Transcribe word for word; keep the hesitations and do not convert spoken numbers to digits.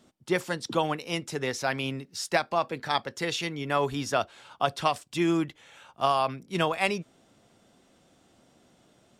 difference going into this? I mean, step up in competition. You know, he's a, a tough dude. Um, you know, any